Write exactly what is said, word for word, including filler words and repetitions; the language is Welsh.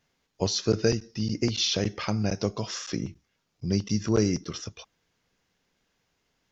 Os fyddai di eisiau paned o goffi, wnei di ddweud wrth y plant.